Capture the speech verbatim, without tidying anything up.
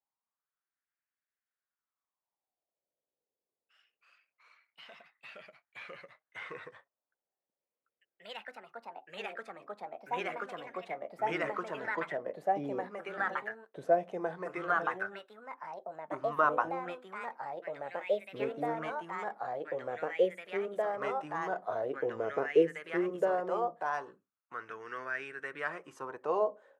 Mira, escúchame, escúchame. Mira, escúchame, escúchame. ¿Tú sabes Mira, qué más escúchame, metí una escúchame. pata? Mira, escúchame, escúchame. ¿Tú sabes qué más metí una pata? ¿Tú sabes qué más metí una pata? Metí una ay, un mapa. Un mapa. Metí una ay, un mapa. Metí una ay, un mapa. Metí una ay, un mapa. Es fundamental cuando uno va a ir de viaje y sobre todo